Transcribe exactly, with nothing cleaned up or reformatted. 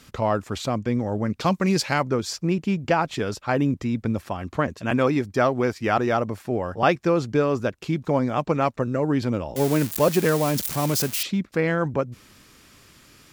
card for something, or when companies have those sneaky gotchas hiding deep in the fine print. And I know you've dealt with yada yada before, like those bills that keep going up and up for no reason at all, or when budget airlines promise a cheap fare but